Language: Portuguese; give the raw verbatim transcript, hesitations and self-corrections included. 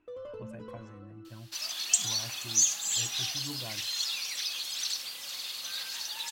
consegue fazer, né? Então, eu acho que esses lugares